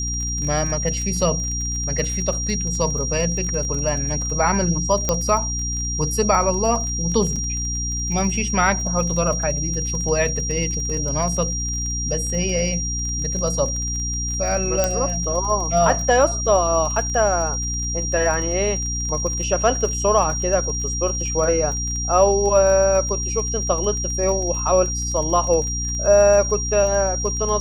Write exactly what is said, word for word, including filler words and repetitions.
ما ما كانش فيه صبر، ما كانش فيه تخطيط وصبر. فهي الفكرة كلها انك تبقى عامل مخطط صح وتسيبها على الله وتصبر. ما مشيش معاك تحاول تجرب حاجة جديدة، تشوف وقعت في ايه، تشوف ايه اللي ناقصك، بس هي ايه، بتبقى صبر. فال بالظبط. اه اه حتى يا اسطى، حتى انت يعني ايه، ما كنتش قفلت بسرعة كده، كنت صبرت شوية، او آه، كنت شفت انت غلطت في ايه وحاولت تصلحه. آه، كنت آه، كنت